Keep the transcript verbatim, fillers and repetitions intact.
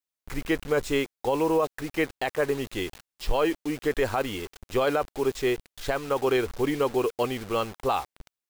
Cricket ম্যাচে Kalaroa cricket একাডেমিকে ছয় উইকেটে হারিয়ে জয়লাভ করেছে শ্যামনগরের হরিনগর অনির্বাণ ক্লাব।